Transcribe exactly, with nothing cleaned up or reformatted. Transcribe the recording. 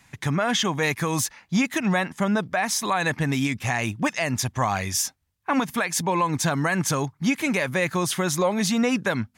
Commercial vehicles you can rent from the best lineup in the U K with Enterprise. And with flexible long-term rental, you can get vehicles for as long as you need them,